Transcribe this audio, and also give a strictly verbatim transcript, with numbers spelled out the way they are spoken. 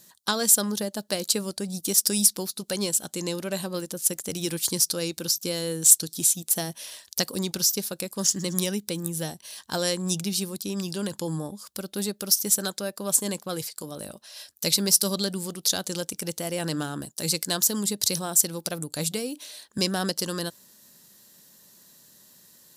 Ale samozřejmě ta péče o to dítě stojí spoustu peněz a ty neurorehabilitace, které ročně stojí prostě sto tisíce, tak oni prostě fakt jako neměli peníze, ale nikdy v životě jim nikdo nepomohl, protože prostě se na to jako vlastně nekvalifikovali. Jo. Takže my z tohohle důvodu třeba tyhle ty kritéria nemáme. Takže k nám se může přihlásit opravdu každej. My máme ty nominace